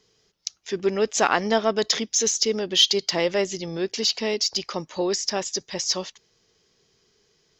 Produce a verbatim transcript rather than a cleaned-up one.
Für Benutzer anderer Betriebssysteme besteht teilweise die Möglichkeit, die Compose-Taste per Software